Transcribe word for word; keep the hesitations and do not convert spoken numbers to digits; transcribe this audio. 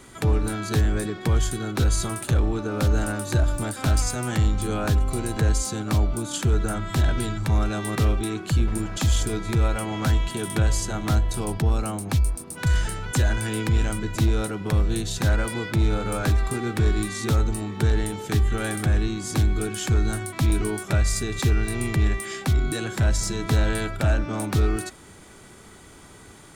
خوردم زمین ولی پا شدم، دستام کبود و بدنم زخم خستم. اینجا الکل دست نابود شدم، نبین حالم و راوی کی بود چی شد یارم و من که بستم حتی بارم و تنهایی میرم به دیار باقی. شراب و بیار و الکل بریز یادمون بره این فکرهای مریض. انگار شدم بیرو خسته، چرا نمیمیره این دل خسته در قلبم برو